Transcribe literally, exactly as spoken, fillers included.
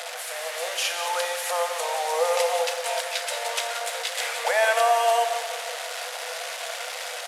inch away from the world when all